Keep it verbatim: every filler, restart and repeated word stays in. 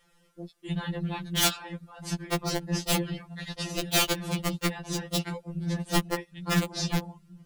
In einem langen Schreiben als Böhmer Ministerium kritisiert Steffi die derzeitige Umsetzung der Inklusion.